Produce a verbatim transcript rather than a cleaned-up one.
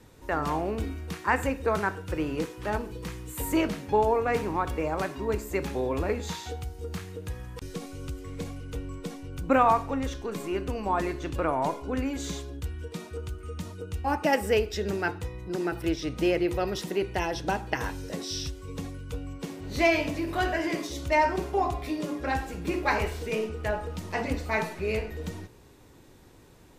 Então, azeitona preta, cebola em rodela, duas cebolas, brócolis cozido, um molho de brócolis. Coloque azeite numa, numa frigideira e vamos fritar as batatas. Gente, enquanto a gente espera um pouquinho para seguir com a receita, a gente faz o quê?